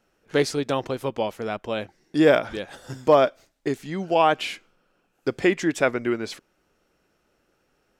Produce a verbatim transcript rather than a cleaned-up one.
Basically, don't play football for that play. Yeah. Yeah. But if you watch, the Patriots have been doing this for